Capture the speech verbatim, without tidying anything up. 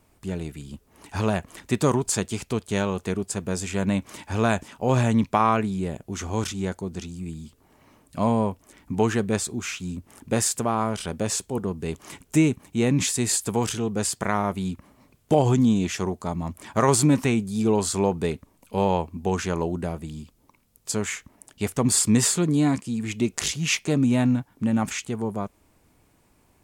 trpělivý. Hle, tyto ruce těchto těl, ty ruce bez ženy, hle, oheň pálí je, už hoří jako dříví. O, Bože bez uší, bez tváře, bez podoby, ty, jenž si stvořil bezpráví, pohni již rukama, rozmetej dílo zloby, o Bože loudavý. Což je v tom smysl nějaký vždy křížkem jen nenavštěvovat?